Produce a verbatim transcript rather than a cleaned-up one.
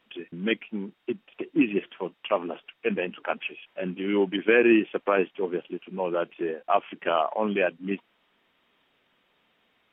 making it the easiest for travelers to enter into countries. And you will be very surprised, obviously, to know that uh, Africa only admits